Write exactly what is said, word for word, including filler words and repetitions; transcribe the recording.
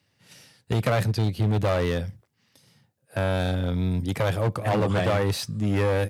Je krijgt natuurlijk je medaille. Um, je krijgt ook en alle medailles die je